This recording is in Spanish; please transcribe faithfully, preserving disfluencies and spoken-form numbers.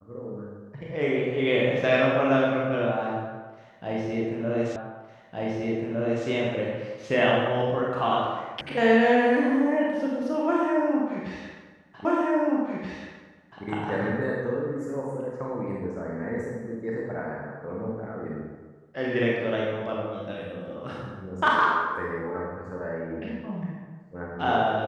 Y, y, o sea, no poner, por ejemplo, ay, ay, sí, esto es lo de, ay, sí, esto es lo de siempre. Sea un uppercut. ¿Qué? Se puso bueno. Bueno. Literalmente todo el liceo afuera estaba viendo esa vaina. Nadie se metía ese para nada. Todo el mundo estaba viendo. El director ahí con palomita viendo todo. No sé, te llegó una profesora ahí. Una niña. Ah,